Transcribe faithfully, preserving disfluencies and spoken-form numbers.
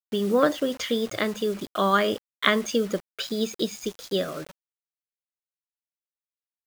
We won't retreat until the oil, until the piece is secured.